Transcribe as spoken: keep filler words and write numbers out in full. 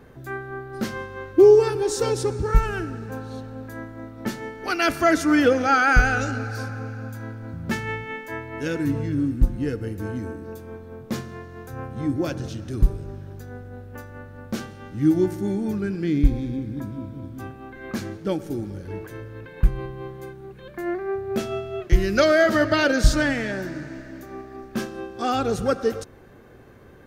Ooh, I was so surprised when I first realized that you, yeah, baby, you, you, what did you do? You were fooling me. Don't fool me. And you know everybody's saying, oh, that's what they